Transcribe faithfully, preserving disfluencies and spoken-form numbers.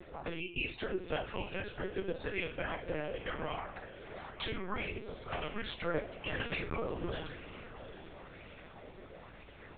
in the eastern central district of the city of Baghdad, Iraq, to restrict enemy movement.